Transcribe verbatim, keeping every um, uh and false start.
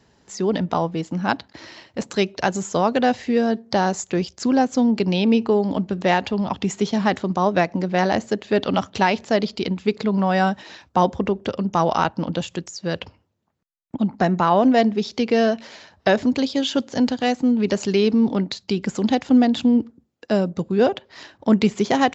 im Bauwesen hat. Es trägt also Sorge dafür, dass durch Zulassung, Genehmigung und Bewertung auch die Sicherheit von Bauwerken gewährleistet wird und auch gleichzeitig die Entwicklung neuer Bauprodukte und Bauarten unterstützt wird. Und beim Bauen werden wichtige öffentliche Schutzinteressen wie das Leben und die Gesundheit von Menschen äh, berührt und die Sicherheit